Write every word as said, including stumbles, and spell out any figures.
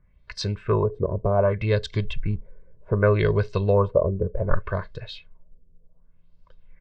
it's sinful, it's not a bad idea. It's good to be familiar with the laws that underpin our practice.